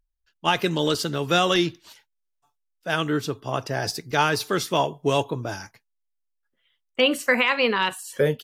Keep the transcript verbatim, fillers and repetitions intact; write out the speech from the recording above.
Mike and Melissa Novelli, founders of Pawtastic. Guys, first of all, welcome back. Thanks for having us. Thank